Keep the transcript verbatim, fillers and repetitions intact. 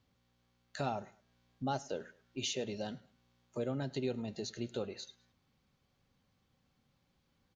Carr, Mather y Sheridan fueron anteriormente escritores.